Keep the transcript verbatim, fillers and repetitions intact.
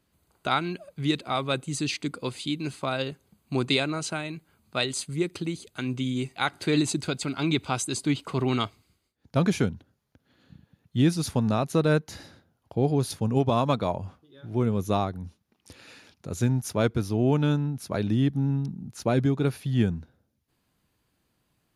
Dann wird aber dieses Stück auf jeden Fall moderner sein, weil es wirklich an die aktuelle Situation angepasst ist durch Corona. Dankeschön. Jesus von Nazareth, Rochus von Oberammergau, ja. Wollen wir sagen. Das sind zwei Personen, zwei Leben, zwei Biografien.